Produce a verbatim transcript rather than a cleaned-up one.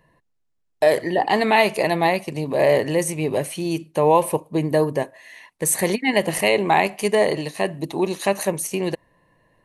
أه، لا انا معاك، انا معاك ان يبقى لازم يبقى فيه توافق بين ده وده. بس خلينا نتخيل معاك كده، اللي خد بتقول خد خمسين وده